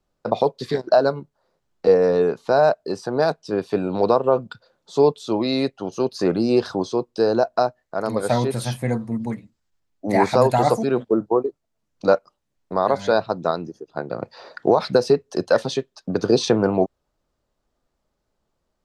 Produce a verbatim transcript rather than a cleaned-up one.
بحط فيها القلم. آه، فسمعت في المدرج صوت سويت وصوت صريخ وصوت آه، لأ أنا ما وصوت غشيتش. صفير البلبلي. ده حد وصوت تعرفه؟ صفير البلبلي. لا، ما اعرفش اي تمام. حد عندي في الحاجه. واحده ست اتقفشت بتغش من الموبايل.